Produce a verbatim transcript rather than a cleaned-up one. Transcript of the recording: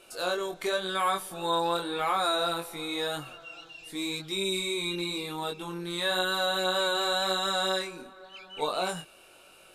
أسألك العفو والعافية في ديني ودنياي وأهلي